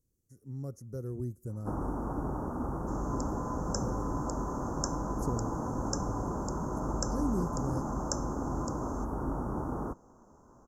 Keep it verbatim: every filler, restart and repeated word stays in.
much better week than I did. So my week went